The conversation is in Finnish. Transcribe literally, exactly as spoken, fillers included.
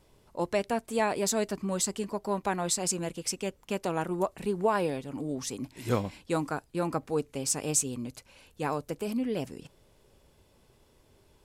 opetat ja, ja soitat muissakin kokoonpanoissa. Esimerkiksi Ketolla Rewired on uusin, jonka, jonka puitteissa esiinnyt ja olette tehnyt levyjä.